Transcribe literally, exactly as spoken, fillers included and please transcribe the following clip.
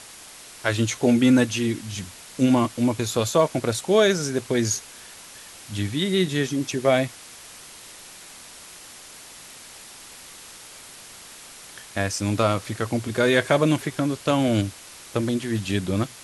A gente combina de, de uma, uma pessoa só, compra as coisas e depois divide, a gente vai. É, se não dá, fica complicado e acaba não ficando tão, tão bem dividido, né?